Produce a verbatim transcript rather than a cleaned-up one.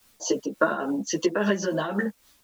c'était pas, c'était pas raisonnable.